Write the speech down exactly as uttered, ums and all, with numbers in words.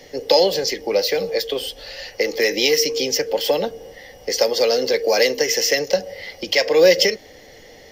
todos en circulación, estos entre diez y quince por zona, estamos hablando entre cuarenta y sesenta, y que aprovechen